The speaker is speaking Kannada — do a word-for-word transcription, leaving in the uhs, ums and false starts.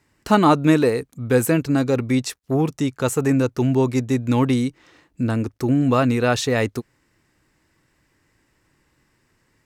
ಮ್ಯಾರಥಾನ್ ಆದ್ಮೇಲೆ ಬೆಸೆಂಟ್ ನಗರ್ ಬೀಚ್ ಪೂರ್ತಿ ಕಸದಿಂದ ತುಂಬೋಗಿದ್ದಿದ್ ನೋಡಿ ನಂಗ್ ತುಂಬಾ ನಿರಾಶೆ ಆಯ್ತು.